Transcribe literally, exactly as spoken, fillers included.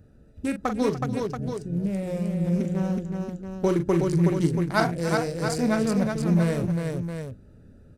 Και παγκόσμιο. Πολυπολιτισμική. Εσένα λέω να πούμε